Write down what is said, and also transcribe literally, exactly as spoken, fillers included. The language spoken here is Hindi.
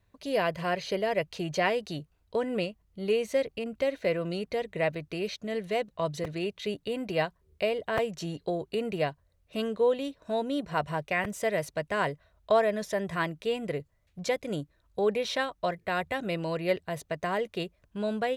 की आधारशिला रखी जाएगी, उनमें laser interferometer gravitational wave observatory India L I ji O India, Hingoli Homi Bhabha cancer अस्पताल और अनुसंधान केंद्र, जतनी, ओडिशा और टाटा मेमोरियल अस्पताल के मुंबई